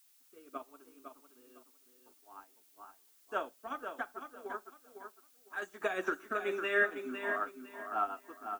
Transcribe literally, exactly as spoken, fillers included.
say about what it means to live a wise life. So, Proverbs chapter four, as you guys are turning there, and you are uh, uh,